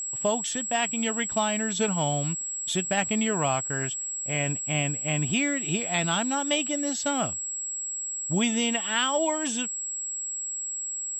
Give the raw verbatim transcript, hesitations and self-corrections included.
folks, sit back in your recliners at home, sit back in your rockers, and and and here here and I'm not making this up. Within hours of